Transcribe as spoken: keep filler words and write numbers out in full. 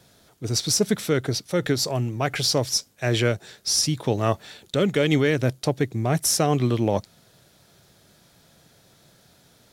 with a specific focus focus on Microsoft's Azure S Q L. Now, don't go anywhere. That topic might sound a little odd.